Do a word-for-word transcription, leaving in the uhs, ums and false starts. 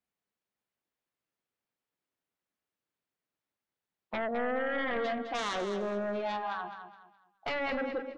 เออยังสาวอยู่เลยอ่ะเออมันคือ